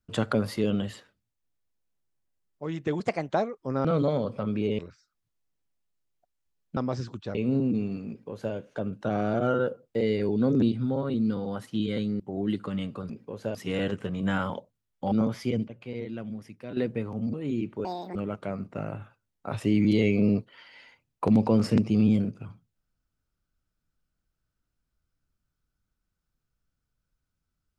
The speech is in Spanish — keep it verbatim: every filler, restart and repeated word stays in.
muchas canciones. Oye, ¿te gusta cantar o nada No, no, también. más? Nada más escuchar. En, o sea, cantar eh, uno mismo y no así en público, ni en con- o sea, concierto, ni nada. O no sienta que la música le pegó muy y pues no la canta así bien como con sentimiento.